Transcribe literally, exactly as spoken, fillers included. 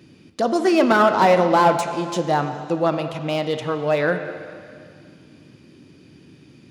Double the amount I had allowed to each of them, the woman commanded her lawyer.